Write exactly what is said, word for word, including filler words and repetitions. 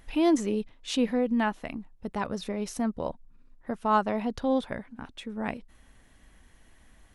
Pansy, she heard nothing, but that was very simple. Her father had told her not to write.